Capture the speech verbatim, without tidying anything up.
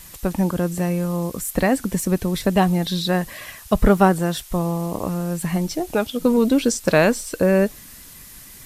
pewnego rodzaju stres, gdy sobie to uświadamiasz, że oprowadzasz po zachęcie? Na początku był duży stres.